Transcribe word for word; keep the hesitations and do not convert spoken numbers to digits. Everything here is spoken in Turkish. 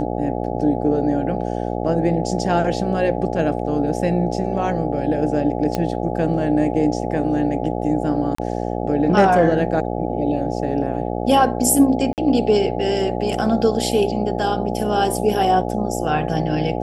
hep duygulanıyorum. Bana benim için çağrışımlar hep bu tarafta oluyor. Senin için var mı böyle özellikle çocukluk anılarına, gençlik anılarına gittiğin zaman böyle net Var. olarak aklına gelen şeyler? Ya bizim dediğim gibi e, bir Anadolu şehrinde daha mütevazi bir hayatımız vardı. Hani öyle